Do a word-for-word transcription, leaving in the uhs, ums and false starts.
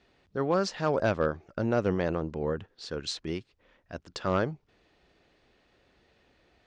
There was, however, another man on board, so to speak, at the time.